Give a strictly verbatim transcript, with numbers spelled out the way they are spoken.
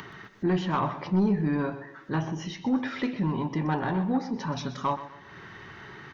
Löcher auf Kniehöhe lassen sich gut flicken, indem man eine Hosentasche drauf